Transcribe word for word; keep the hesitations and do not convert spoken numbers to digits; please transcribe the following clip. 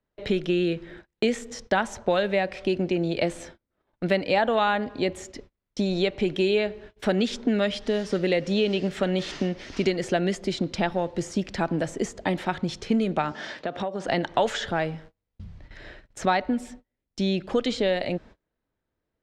P G ist das Bollwerk gegen den I S. Und wenn Erdogan jetzt die J P G vernichten möchte, so will er diejenigen vernichten, die den islamistischen Terror besiegt haben. Das ist einfach nicht hinnehmbar. Da braucht es einen Aufschrei. Zweitens, die kurdische